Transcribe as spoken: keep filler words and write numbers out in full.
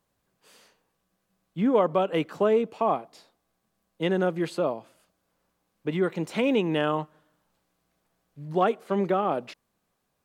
You are but a clay pot in and of yourself, but you are containing now light from God.